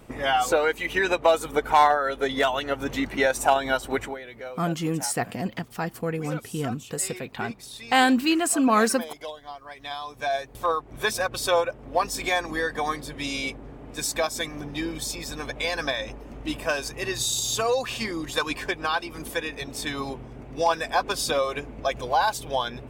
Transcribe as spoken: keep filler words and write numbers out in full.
Yeah. So if you hear the buzz of the car or the yelling of the G P S telling us which way to go. On June second at five forty-one p.m. Pacific time. And Venus and Mars have going on right now that for this episode, once again, we are going to be discussing the new season of anime because it is so huge that we could not even fit it into one episode like the last one.